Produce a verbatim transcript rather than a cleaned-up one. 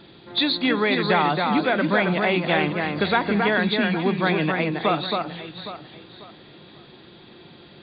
Just get ready, dog. You better bring your A game, because I can guarantee you we're bringing the A plus.